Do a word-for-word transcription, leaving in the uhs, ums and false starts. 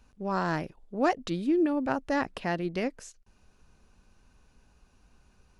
Why, what do you know about that, Caddy Dix?